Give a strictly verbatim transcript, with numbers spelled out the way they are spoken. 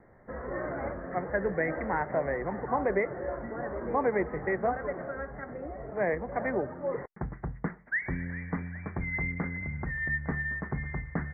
Pra você é do bem, que massa, velho. Vamos, vamos beber? Vamos beber de certeza? Bora beber, depois vai ficar bem. Véi, vamos ficar bem louco.